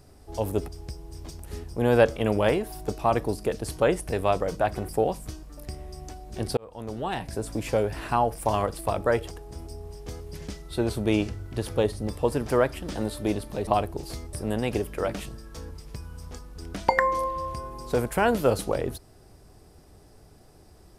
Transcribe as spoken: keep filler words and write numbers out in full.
of the... We know that in a wave, the particles get displaced, they vibrate back and forth. And so on the y-axis, we show how far it's vibrated. So this will be displaced in the positive direction, and this will be displaced particles in the negative direction. So for transverse waves,